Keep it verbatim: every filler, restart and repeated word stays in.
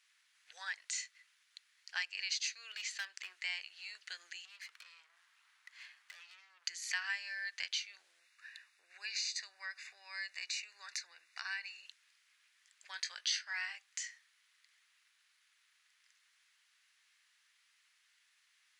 want, like it is truly something that you believe in, that you desire, that you wish to work for, that you want to embody, want to attract,